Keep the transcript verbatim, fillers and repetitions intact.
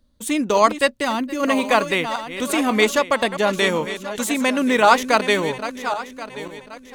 ਤੁਸੀਂ ਦੌੜ 'ਤੇ ਧਿਆਨ ਕਿਉਂ ਨਹੀਂ ਕਰਦੇ? ਤੁਸੀਂ ਹਮੇਸ਼ਾ ਭਟਕ ਜਾਂਦੇ ਹੋ। ਤੁਸੀਂ ਮੈਨੂੰ ਨਿਰਾਸ਼ ਕਰਦੇ ਹੋ।